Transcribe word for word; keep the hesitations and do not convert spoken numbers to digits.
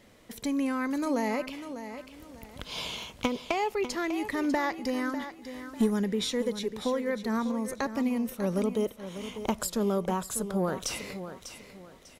Lifting the arm and the leg. And every time you come back down, you want to be sure that you pull your abdominals up and in for a little bit extra low back support.